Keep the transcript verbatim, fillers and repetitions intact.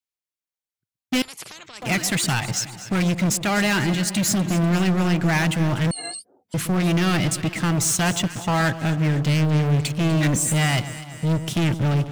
And it's kind of like exercise, where you can start out and just do something really, really gradual, and before you know it, it's become such a part of your daily routine that you can't really